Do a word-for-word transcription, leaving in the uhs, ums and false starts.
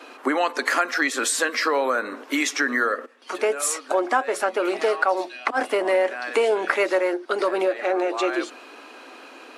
We want the countries of Central and Eastern Europe. Puteți conta pe Statele Unite ca un partener de încredere în domeniul energetic.